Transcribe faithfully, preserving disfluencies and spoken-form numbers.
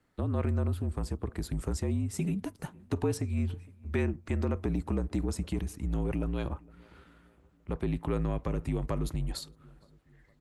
No, no arruinaron su infancia porque su infancia ahí sigue intacta. Tú puedes seguir ver, viendo la película antigua si quieres y no ver la nueva. La película nueva para ti van para los niños.